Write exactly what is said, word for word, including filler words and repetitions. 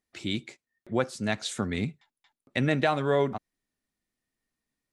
peak. What's next for me? And then down the road,